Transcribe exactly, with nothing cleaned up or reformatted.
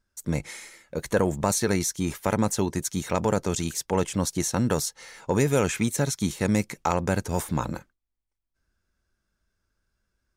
kterou v basilejských farmaceutických laboratořích společnosti Sandoz objevil švýcarský chemik Albert Hofmann.